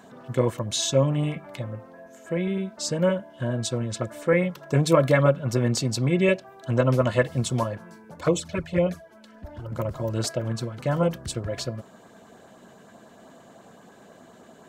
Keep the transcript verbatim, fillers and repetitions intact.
Go from Sony Gamut three Cine and Sony Slug three, DaVinci Wide Gamut and DaVinci Intermediate, and then I'm gonna head into my post clip here, and I'm gonna call this DaVinci Wide Gamut to Rec seven.